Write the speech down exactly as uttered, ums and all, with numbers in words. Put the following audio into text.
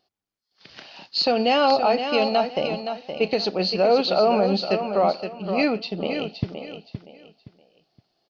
So now so I now fear nothing, I fear nothing because it was because those it was omens those that omens brought, that brought you to me. You to me.